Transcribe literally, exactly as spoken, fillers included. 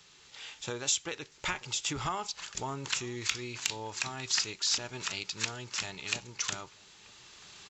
So let's split the pack into two halves. one, two, three, four, five, six, seven, eight, nine, ten, eleven, twelve.